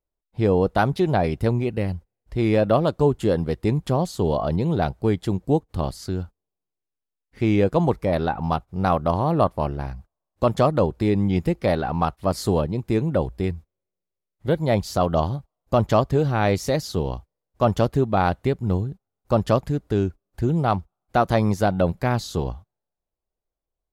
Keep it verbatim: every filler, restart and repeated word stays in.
Hiểu tám chữ này theo nghĩa đen, thì đó là câu chuyện về tiếng chó sủa ở những làng quê Trung Quốc thuở xưa. Khi có một kẻ lạ mặt nào đó lọt vào làng, con chó đầu tiên nhìn thấy kẻ lạ mặt và sủa những tiếng đầu tiên. Rất nhanh sau đó, con chó thứ hai sẽ sủa, con chó thứ ba tiếp nối, con chó thứ tư, thứ năm tạo thành dàn đồng ca sủa.